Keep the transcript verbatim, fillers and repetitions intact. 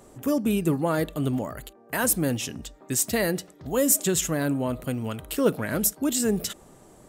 will be the right on the mark. As mentioned, this tent weighs just around one point one kilograms, which is entirely